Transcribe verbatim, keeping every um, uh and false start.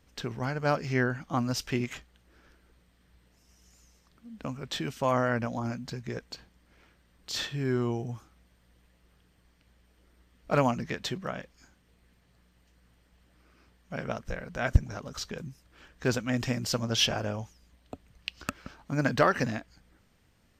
to right about here on this peak. Don't go too far. I don't want it to get too, I don't want it to get too bright. Right about there. I think that looks good because it maintains some of the shadow. I'm going to darken it